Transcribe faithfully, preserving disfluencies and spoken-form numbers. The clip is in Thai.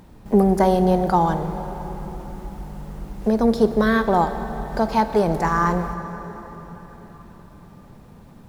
มึงใจเย็นๆก่อนไม่ต้องคิดมากหรอกก็แค่เปลี่ยนจาน